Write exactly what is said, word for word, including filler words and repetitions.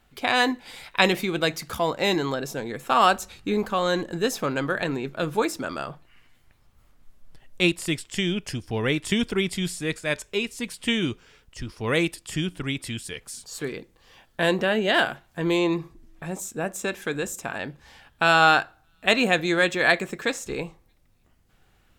can. And if you would like to call in and let us know your thoughts, you can call in this phone number and leave a voice memo. eight six two, two four eight, two three two six. That's eight six two, two four eight, two three two six. Sweet. And uh, yeah, I mean, that's that's it for this time. Uh, Eddie, have you read your Agatha Christie?